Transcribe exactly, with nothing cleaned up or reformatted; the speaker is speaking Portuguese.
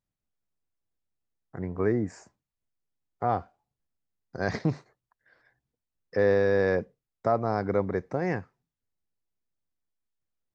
Era inglês? Ah, é. É, tá na Grã-Bretanha?